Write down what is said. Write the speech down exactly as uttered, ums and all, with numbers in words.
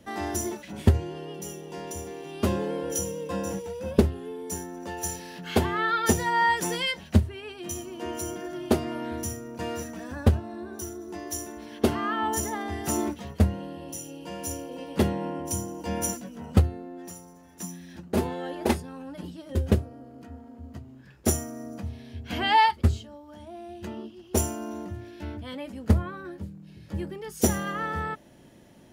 You can decide.